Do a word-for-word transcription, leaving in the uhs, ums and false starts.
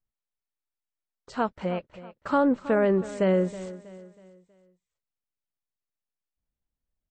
Topic: Conferences.